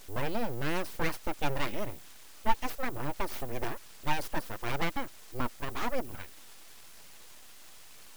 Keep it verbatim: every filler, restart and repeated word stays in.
मैले नयाँ स्वास्थ्य केन्द्र हेरेँ र यसमा भएका सुविधा र यसका सफाइबाट म प्रभावित भएँ।